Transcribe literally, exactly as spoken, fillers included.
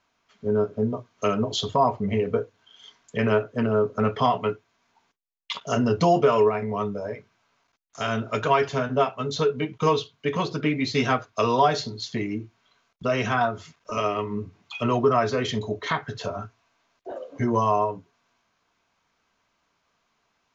in a in not, uh, not so far from here, but in a in a an apartment, and the doorbell rang one day, and a guy turned up, and so because because the B B C have a license fee, they have um, an organisation called Capita, who are